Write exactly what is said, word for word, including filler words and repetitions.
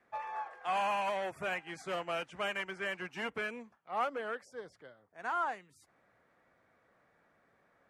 Oh, thank you so much. My name is Andrew Jupin. I'm Eric Sisko. And I'm...